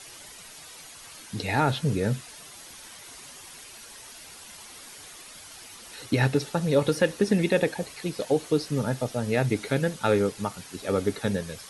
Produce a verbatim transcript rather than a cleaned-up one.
Ja, schon, gell? Ja, das frage ich mich auch. Das ist halt ein bisschen wieder der Kalte Krieg, so aufrüsten und einfach sagen, ja, wir können, aber wir machen es nicht, aber wir können es.